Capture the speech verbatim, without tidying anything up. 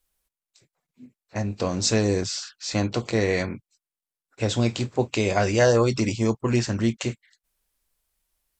Entonces, siento que, que es un equipo que a día de hoy, dirigido por Luis Enrique,